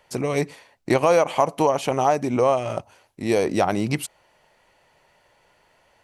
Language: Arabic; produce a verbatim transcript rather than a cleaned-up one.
اللي هو ايه، يغير حارته عشان عادي اللي هو ي- يعني يجيب